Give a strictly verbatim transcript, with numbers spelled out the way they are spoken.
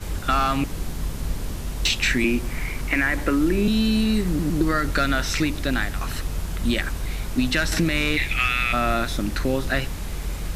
um, tree, and I believe we're gonna sleep the night off. Yeah, we just made uh, some tools. I